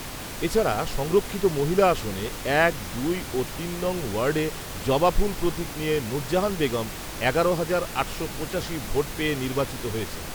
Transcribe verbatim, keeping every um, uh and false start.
এছাড়া সংরক্ষিত মহিলা আসনে এক, দুই ও তিন নং ওয়ার্ডে জবা ফুল প্রতীক নিয়ে নুরজাহান বেগম এগারো হাজার আটশো পঁচাশি ভোট পেয়ে নির্বাচিত হয়েছেন।